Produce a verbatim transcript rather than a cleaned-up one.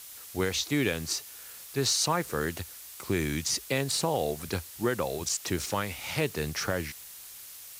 where students deciphered clues and solved riddles to find hidden treasure.